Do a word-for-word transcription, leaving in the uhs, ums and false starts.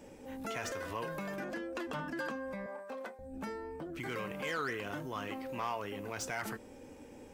cast a vote. If you go to an area like Mali in West Africa,